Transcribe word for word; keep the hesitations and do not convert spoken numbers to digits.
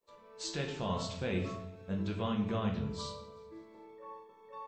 steadfast faith, and divine guidance.